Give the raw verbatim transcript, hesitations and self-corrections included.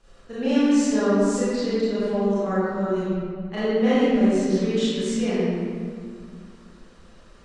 The mealy snow sifted into the folds of our clothing, and in many places reached the skin.